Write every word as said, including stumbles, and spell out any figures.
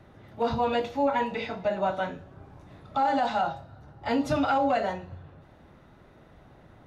وهو مدفوعا بحب الوطن. قالها: أنتم أولا